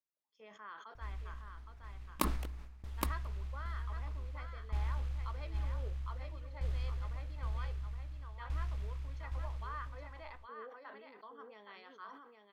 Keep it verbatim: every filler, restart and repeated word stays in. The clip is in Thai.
โอเคค่ะเข้าใจค่ะเข้าใจค่ะแต่ถ้าสมมุติว่าเอาไปให้คุณวิชัยเซ็นแล้วเอาไปให้พี่ดูเอาไปให้คุณวิชัยเซ็นเอาไปให้พี่น้อยเอาไปให้พี่น้อยแล้วถ้าสมมุติคุณวิชัยเขาบอกว่าเขายังไม่ได้แอปพูฟเขายังไม่ได้ต้องทำยังไงอะคะ